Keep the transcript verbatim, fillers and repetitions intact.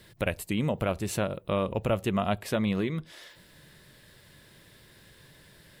predtým, opravte sa, opravte ma, ak sa mýlim.